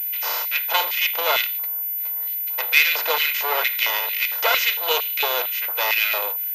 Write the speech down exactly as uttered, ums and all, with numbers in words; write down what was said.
It pumps people up. And Beto's going for it again. It doesn't look good for Beto.